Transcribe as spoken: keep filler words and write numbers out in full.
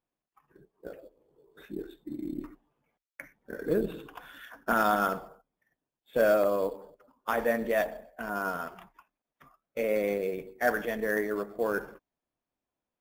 C S V, there it is. Uh, so I then get uh, a average end area report